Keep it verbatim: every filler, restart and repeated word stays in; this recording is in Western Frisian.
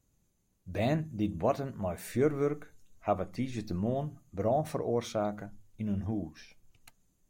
Bern dy't boarten mei fjurwurk hawwe tiisdeitemoarn brân feroarsake yn in hûs.